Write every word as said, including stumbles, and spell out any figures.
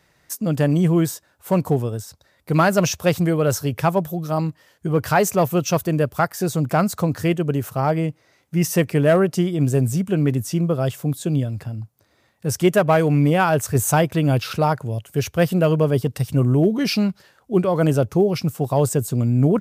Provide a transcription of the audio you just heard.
und Herrn Niehuys von Coveris. Gemeinsam sprechen wir über das Recover-Programm, über Kreislaufwirtschaft in der Praxis und ganz konkret über die Frage, wie Circularity im sensiblen Medizinbereich funktionieren kann. Es geht dabei um mehr als Recycling als Schlagwort. Wir sprechen darüber, welche technologischen und organisatorischen Voraussetzungen notwendig